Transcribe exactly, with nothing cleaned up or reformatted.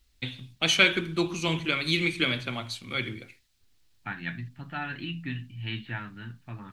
Aşağı yukarı bir dokuz on kilometre, yirmi kilometre maksimum öyle bir yer. Hani ya biz Patara ilk gün heyecanlı falan